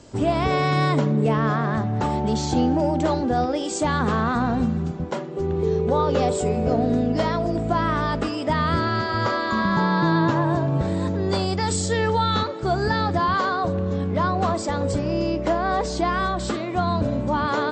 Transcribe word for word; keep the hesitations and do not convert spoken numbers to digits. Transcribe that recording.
天涯，你心目中的理想，我也许永远无法抵达。你的失望和唠叨，让我想起。